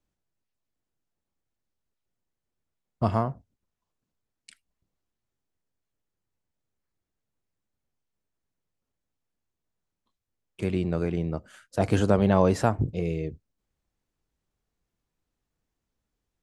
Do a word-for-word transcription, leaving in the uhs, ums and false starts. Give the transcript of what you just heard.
Ajá. Qué lindo, qué lindo. ¿Sabes que yo también hago esa? Eh,